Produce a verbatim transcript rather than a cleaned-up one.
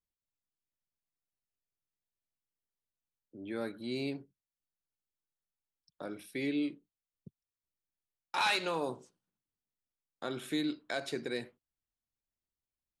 Yo aquí, alfil. ¡Ay, no! Alfil hache tres.